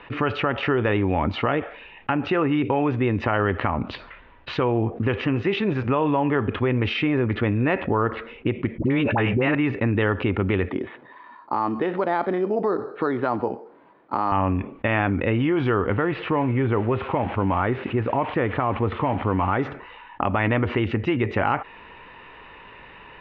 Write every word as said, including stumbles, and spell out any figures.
infrastructure that he wants, right? Until he owns the entire account. So the transition is no longer between machines and between networks, it's between identities and their capabilities. Um, this is what happened in Uber, for example. Um, and a user, a very strong user was compromised. His Okta account was compromised uh, by an M F A fatigue attack.